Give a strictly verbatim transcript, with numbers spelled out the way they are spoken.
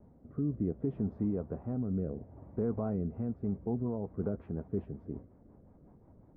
improve the efficiency of the hammer mill, thereby enhancing overall production efficiency.